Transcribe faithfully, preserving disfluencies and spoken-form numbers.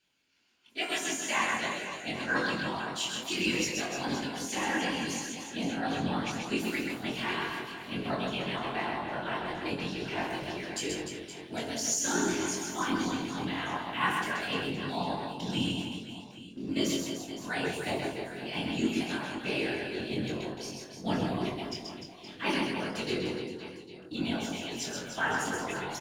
It was a Saturday in early March. A few years ago, one of those Saturdays in early March that we frequently have in Birmingham, Alabama, where I live. Maybe you have them here too, where the sun has finally come out after a long, bleak, miserable gray February, and you cannot bear to be indoors one more minute. I don't know what to do. Emails, answers, classes,